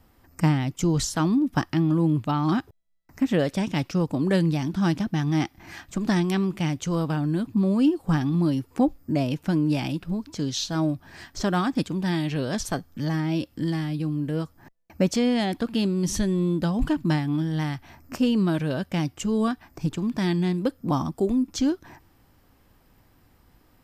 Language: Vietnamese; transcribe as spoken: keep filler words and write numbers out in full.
cà chua sống và ăn luôn vỏ. Cách rửa trái cà chua cũng đơn giản thôi các bạn ạ. À. Chúng ta ngâm cà chua vào nước muối khoảng mười phút để phân giải thuốc trừ sâu. Sau đó thì chúng ta rửa sạch lại là dùng được. Vậy chứ Tố Kim xin đố các bạn là khi mà rửa cà chua thì chúng ta nên bứt bỏ cuống trước